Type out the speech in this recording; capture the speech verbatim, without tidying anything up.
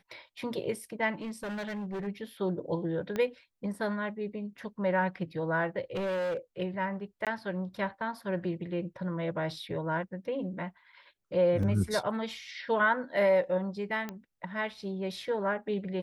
Çünkü eskiden insanlar hani görücü usulü oluyordu ve insanlar birbirini çok merak ediyorlardı. Ee, evlendikten sonra, nikahtan sonra birbirlerini tanımaya başlıyorlardı, değil mi? Ee, mesela Evet. ama şu an e, önceden her şeyi yaşıyorlar, birbirlerini